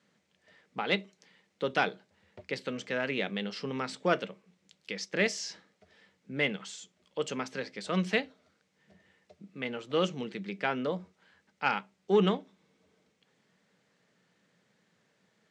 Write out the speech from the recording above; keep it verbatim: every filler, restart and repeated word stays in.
¿Vale? Total, que esto nos quedaría menos uno más cuatro, que es tres, menos ocho más tres, que es once, menos dos multiplicando a uno,